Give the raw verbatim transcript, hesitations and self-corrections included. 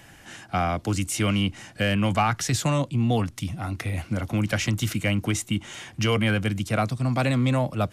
a posizioni eh, Novax, e sono in molti anche nella comunità scientifica in questi giorni ad aver dichiarato che non vale nemmeno la